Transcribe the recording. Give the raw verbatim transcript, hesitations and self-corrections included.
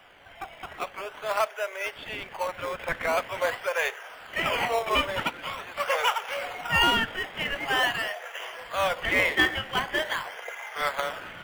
A produção rapidamente encontra outra capa, mas peraí. Um bom momento de descanso. Não, Cecília, para. Ok. Na verdade, eu guardo não. Aham.